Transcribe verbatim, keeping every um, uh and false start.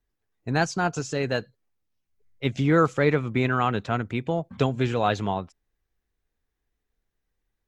And that's not to say that if you're afraid of being around a ton of people, don't visualize them all.